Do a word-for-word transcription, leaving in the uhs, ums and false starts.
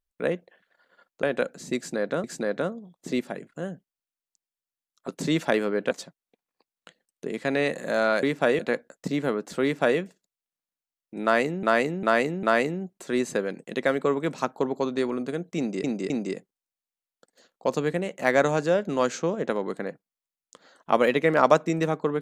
Right? তো এটা six না এটা সিক্স না এটা থ্রি ফাইভ, হ্যাঁ আর থ্রি ফাইভ হবে এটা। আচ্ছা তো এখানে থ্রি ফাইভ এটা three five three five nine nine nine nine three seven, এটাকে আমি করবো কি ভাগ করবো কত দিয়ে বলুন তো? এখানে তিন দিয়ে তিন দিয়ে তিন দিয়ে কত হবে? এখানে এগারো হাজার নয়শো এটা পাবো এখানে। আবার এটাকে আমি আবার তিন দিয়ে ভাগ করবো